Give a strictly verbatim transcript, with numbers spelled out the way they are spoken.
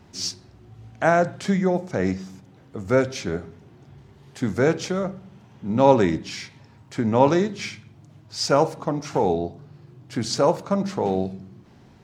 Add to your faith virtue, to virtue knowledge, to knowledge self-control, to self-control